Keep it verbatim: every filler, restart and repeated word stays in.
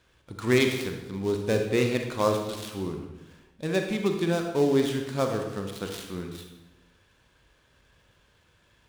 A great symptom was that they had caused a swoon, and that people do not always recover from such swoons.